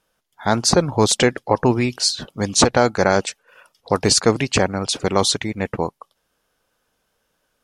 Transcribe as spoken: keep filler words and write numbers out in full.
Hansen hosted Autoweek's Vinsetta Garage for Discovery Channel's Velocity network.